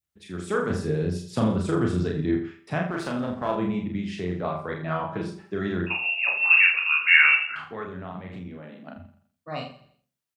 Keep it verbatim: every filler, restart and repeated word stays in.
your services, some of the services that you do, ten percent of them probably need to be shaved off right now because they're either or they're not making you any money. Right.